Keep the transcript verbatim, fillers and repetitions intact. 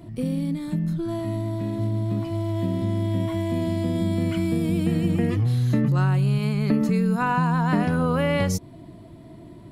in a plane, flying too high.